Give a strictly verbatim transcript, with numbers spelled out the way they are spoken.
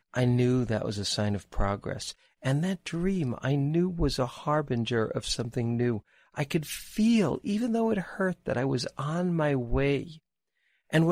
I knew that was a sign of progress. And that dream I knew was a harbinger of something new. I could feel, even though it hurt, that I was on my way.